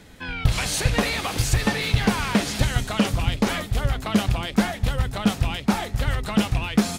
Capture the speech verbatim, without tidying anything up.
Obscenity of obscenity in your eyes. Terracotta pie, hey, terracotta pie, hey, terracotta pie, hey, terracotta pie.